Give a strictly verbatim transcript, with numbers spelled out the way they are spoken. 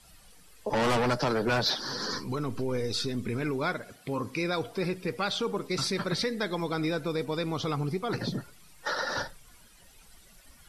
Hola, buenas tardes, Blas. Bueno, pues en primer lugar, ¿por qué da usted este paso? ¿Por qué se presenta como candidato de Podemos a las municipales?